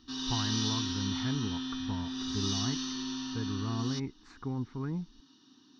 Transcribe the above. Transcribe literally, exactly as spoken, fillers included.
Pine logs and hemlock bark belike, said Raleigh scornfully.